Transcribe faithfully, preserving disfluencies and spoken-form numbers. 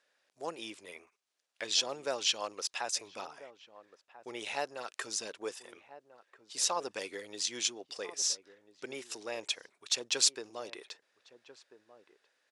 One evening, as Jean Valjean was passing by, when he had not Cosette with him, he saw the beggar in his usual place, beneath the lantern which had just been lighted.